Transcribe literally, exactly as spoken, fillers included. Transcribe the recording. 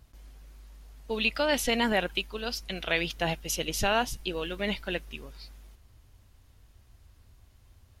Publicó decenas de artículos en revistas especializadas y volúmenes colectivos.